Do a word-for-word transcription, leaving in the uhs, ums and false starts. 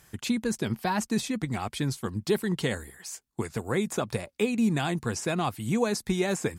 The cheapest and fastest shipping options from different carriers, with rates up to eighty-nine percent off U S P S and